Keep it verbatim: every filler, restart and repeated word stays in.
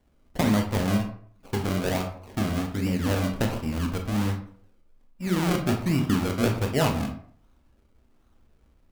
Panakan sebelah sini dengan pasien katanya ia mesti tidak rasa yang